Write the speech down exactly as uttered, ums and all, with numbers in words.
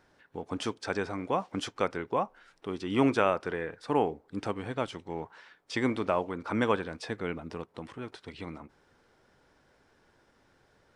뭐 건축 자재상과 건축가들과 또 이제 이용자들의 서로 인터뷰 해가지고 지금도 나오고 있는 감매거절이라는 책을 만들었던 프로젝트도 기억납니다.